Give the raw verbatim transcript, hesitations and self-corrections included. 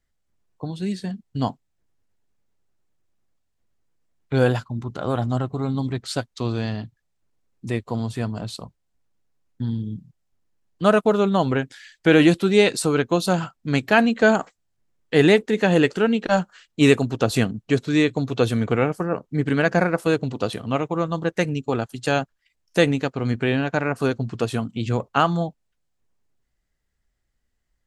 ¿Cómo se dice? No, lo de las computadoras, no recuerdo el nombre exacto de, de cómo se llama eso. Mm, no recuerdo el nombre, pero yo estudié sobre cosas mecánicas, eléctricas, electrónicas y de computación. Yo estudié computación, mi carrera fue- mi primera carrera fue de computación. No recuerdo el nombre técnico, la ficha técnica, pero mi primera carrera fue de computación y yo amo